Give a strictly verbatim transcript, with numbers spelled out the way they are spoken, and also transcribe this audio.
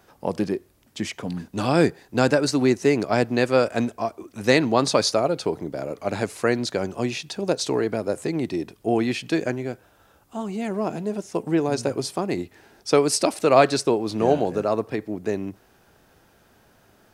or did it just come? No, no, that was the weird thing. I had never, and I, then once I started talking about it, I'd have friends going, "Oh, you should tell that story about that thing you did," or "You should do," and you go, "Oh yeah, right. I never thought realised that was funny." So it was stuff that I just thought was normal yeah, yeah. that other people would then